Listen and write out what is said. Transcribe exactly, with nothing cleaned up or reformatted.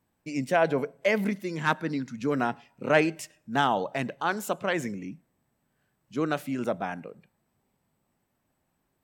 in charge of everything happening to Jonah right now. And unsurprisingly, Jonah feels abandoned.